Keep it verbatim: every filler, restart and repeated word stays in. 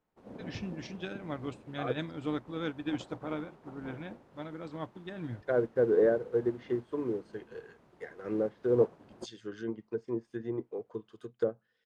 Düşün, düşüncelerim var dostum. Yani abi, hem özel akıllı ver bir de üstte para ver öbürlerine. Bana biraz makul gelmiyor. Tabii tabii. Eğer öyle bir şey sunmuyorsa yani anlaştığın okul, çocuğun gitmesini istediğin okul tutup da